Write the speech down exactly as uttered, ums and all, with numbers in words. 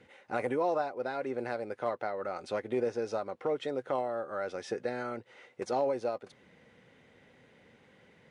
And I can do all that without even having the car powered on. So I can do this as I'm approaching the car or as I sit down. It's always up. It's